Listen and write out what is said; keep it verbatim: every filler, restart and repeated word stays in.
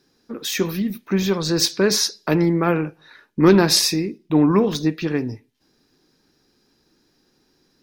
Survivent plusieurs espèces animales menacées dont l'ours des Pyrénées.